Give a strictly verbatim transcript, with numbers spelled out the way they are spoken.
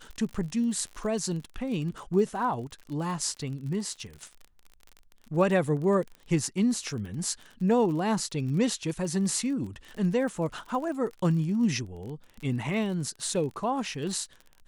to produce present pain without lasting mischief. Whatever were his instruments, no lasting mischief has ensued, and therefore, however unusual, in hands so cautious,